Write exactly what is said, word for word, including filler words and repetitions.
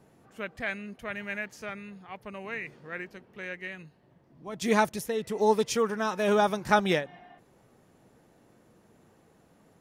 for ten, twenty minutes and up and away, ready to play again. What do you have to say to all the children out there who haven't come yet?